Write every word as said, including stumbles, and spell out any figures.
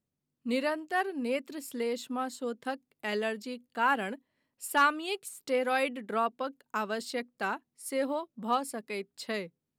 निरन्तर नेत्रश्लेष्माशोथक एलर्जीक कारण सामयिक स्टेरॉयड ड्रॉपक आवश्यकता सेहो भऽ सकैत छै।